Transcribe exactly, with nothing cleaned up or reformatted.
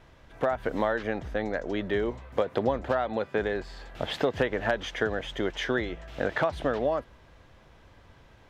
profit margin thing that we do, but the one problem with it is I'm still taking hedge trimmers to a tree, and the customer wants